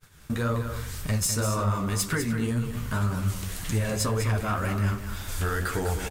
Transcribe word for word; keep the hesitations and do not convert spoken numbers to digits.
ago, and so um, it's pretty new. Um, yeah, that's all we have out right now. Very cool.